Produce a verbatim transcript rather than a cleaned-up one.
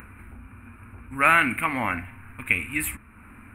Run, come on. Okay, he's